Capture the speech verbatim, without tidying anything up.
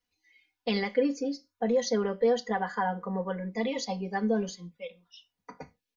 En la crisis, varios europeos trabajaban como voluntarios ayudando a los enfermos.